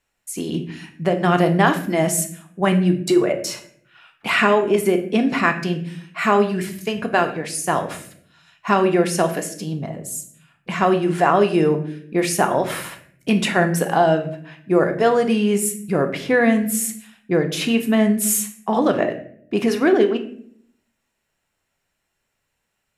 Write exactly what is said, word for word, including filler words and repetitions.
See the not enoughness when you do it. How is it impacting how you think about yourself, how your self-esteem is, how you value yourself in terms of your abilities, your appearance, your achievements, all of it. Because really, we